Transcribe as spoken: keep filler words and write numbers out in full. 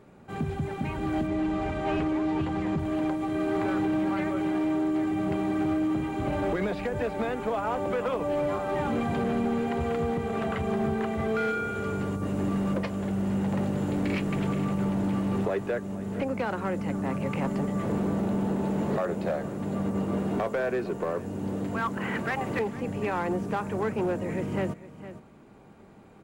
We must get this man to a hospital. Flight deck? I think we got a heart attack back here, Captain. Heart attack? How bad is it, Barb? Well, Brenda's doing C P R, and there's a doctor working with her who says...